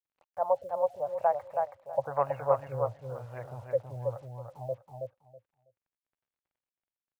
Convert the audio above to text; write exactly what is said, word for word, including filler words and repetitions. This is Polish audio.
ta motywacja, atrakcja. O tej woli, że w jakimś takim